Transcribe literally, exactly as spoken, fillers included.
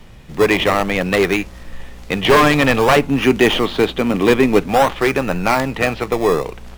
British Army and Navy, enjoying an enlightened judicial system and living with more freedom than nine-tenths of the world.